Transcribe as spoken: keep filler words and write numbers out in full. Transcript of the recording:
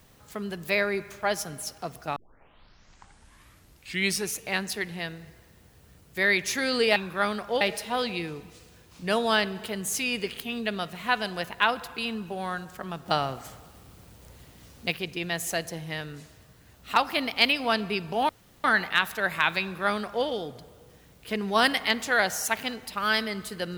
from the very presence of God. Jesus answered him, "Very truly I am grown old. I tell you, no one can see the kingdom of heaven without being born from above." Nicodemus said to him, "How can anyone be born after having grown old? Can one enter a second time into the